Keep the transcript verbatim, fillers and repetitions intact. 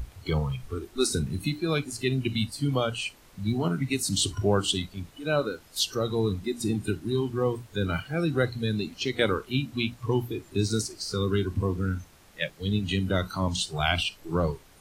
going. But listen, if you feel like it's getting to be too much, you wanted to get some support so you can get out of that struggle and get to, into real growth, then I highly recommend that you check out our eight-week ProFit Business Accelerator program at winning gym dot com slash growth.